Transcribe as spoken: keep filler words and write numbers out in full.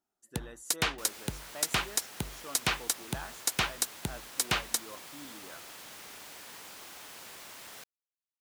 de les seues espècies són populars en aquariofília.